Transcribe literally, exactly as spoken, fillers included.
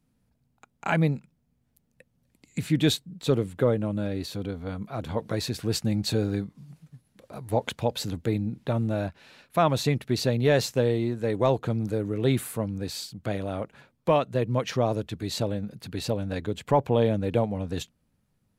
I mean, if you're just sort of going on a sort of um, ad hoc basis, listening to the vox pops that have been done there, farmers seem to be saying, yes, they, they welcome the relief from this bailout, but they'd much rather to be selling to be selling their goods properly, and they don't want this